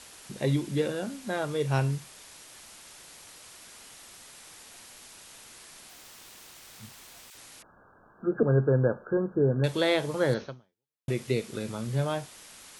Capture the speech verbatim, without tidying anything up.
อายุเยอะแล้วหน้าไม่ทันรู้สึกมันจะเป็นแบบเครื่องเกมแรกๆตั้งแต่สมัยเด็กๆเลยมั้งใช่ไหม